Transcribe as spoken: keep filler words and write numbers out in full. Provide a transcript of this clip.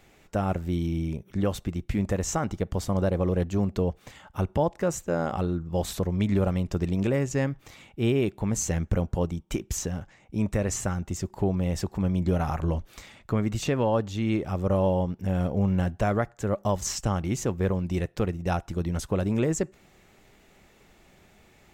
gli ospiti più interessanti che possano dare valore aggiunto al podcast, al vostro miglioramento dell'inglese e come sempre un po' di tips interessanti su come, su come migliorarlo. Come vi dicevo, oggi avrò eh, un Director of Studies, ovvero un direttore didattico di una scuola d'inglese.